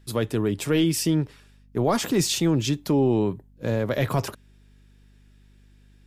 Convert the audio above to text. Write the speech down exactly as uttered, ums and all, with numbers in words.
vai ter Ray Tracing. Eu acho que eles tinham dito... É, é quatro K.